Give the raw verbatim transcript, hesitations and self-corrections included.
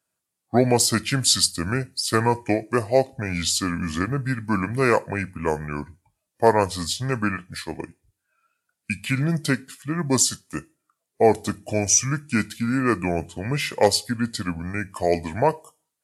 Roma seçim sistemi, senato ve halk meclisleri üzerine bir bölümde yapmayı planlıyorum. Parantez içinde belirtmiş olayım. İkilinin teklifleri basitti. Artık konsüllük yetkiliyle donatılmış askeri tribünleri kaldırmak